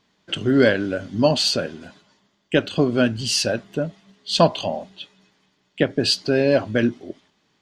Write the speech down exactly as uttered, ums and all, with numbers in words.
Ruelle Mancel, quatre-vingt-dix-sept, cent trente Capesterre-Belle-Eau